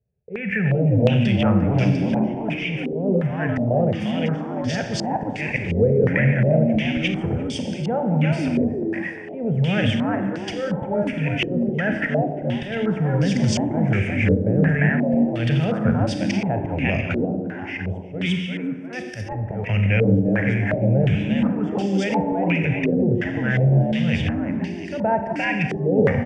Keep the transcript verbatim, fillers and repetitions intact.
Agent warned the young lady she followed her demonic force. That was the way of management. So the young lady, he was right. Her third boyfriend just left her. There was relentless pressure from her family. And her husband, he had no luck. She was pretty fat and unknown age. He was already fighting the devil in his mind. Come back to see tomorrow.